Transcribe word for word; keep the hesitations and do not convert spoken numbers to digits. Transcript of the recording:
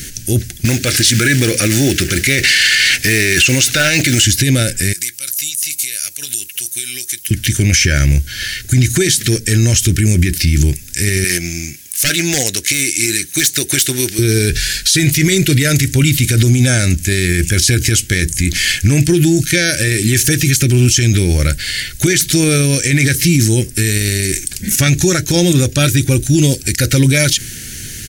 o non parteciperebbero al voto perché eh, sono stanchi di un sistema eh, dei partiti che ha prodotto quello che tutti conosciamo. Quindi questo è il nostro primo obiettivo, eh, fare in modo che eh, questo, questo eh, sentimento di antipolitica dominante per certi aspetti non produca eh, gli effetti che sta producendo ora. Questo è negativo, eh, fa ancora comodo da parte di qualcuno catalogarci